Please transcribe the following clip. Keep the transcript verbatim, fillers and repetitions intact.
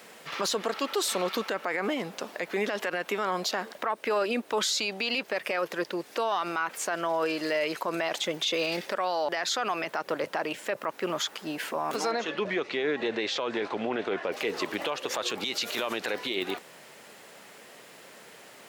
Ma soprattutto sono tutte a pagamento e quindi l'alternativa non c'è. Proprio impossibili, perché oltretutto ammazzano il, il commercio in centro. Adesso hanno aumentato le tariffe, è proprio uno schifo. Non c'è dubbio che io dia dei soldi al comune con i parcheggi, piuttosto faccio dieci chilometri a piedi.